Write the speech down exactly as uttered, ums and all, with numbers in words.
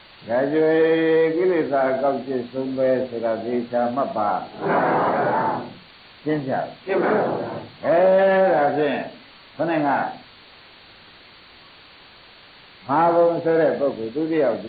ရာဇဝေကိလေသာကောက်ကျဆုံးပဲဆိုတာသေချာမှတ်ပါရှင်းကြရှင်းပါဘူးအဲဒါဖြင့်ခဏကမဟာဘုံဆိုတဲ့ပုဂ္ဂိုလ်သူတယောက်